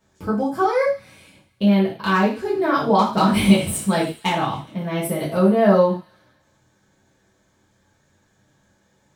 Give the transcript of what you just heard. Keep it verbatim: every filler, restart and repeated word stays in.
purple color, and I could not walk on it like at all. And I said, oh no,